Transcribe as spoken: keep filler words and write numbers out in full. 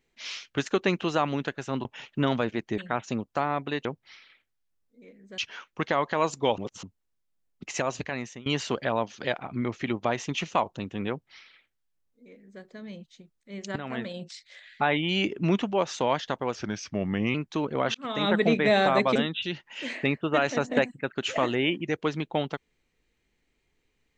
Por isso que eu tento usar muito a questão do não vai ver T V, Sim, ficar sem o tablet, exato. porque é algo que elas gostam. Assim. E que se elas ficarem sem isso, ela, é, a- meu filho vai sentir falta, entendeu? Exatamente, Não, mas exatamente. aí, muito boa sorte, tá, pra você nesse momento. Eu acho que Ah, tenta conversar obrigada, que bastante, tenta usar essas técnicas que eu te falei e depois me conta